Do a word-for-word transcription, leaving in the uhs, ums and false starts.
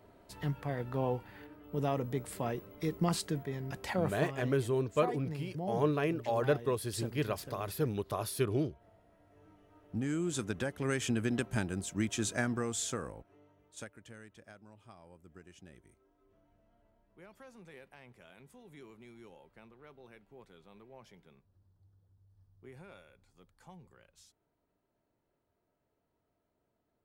empire go without a big fight. It must have been a terrifying. मैं Amazon पर उनकी online order processing की रफ्तार से मुतासिर हूँ. News of the Declaration of Independence reaches Ambrose Searle, Secretary to Admiral Howe of the British Navy. We are presently at anchor in full view of New York and the rebel headquarters under Washington. We heard that Congress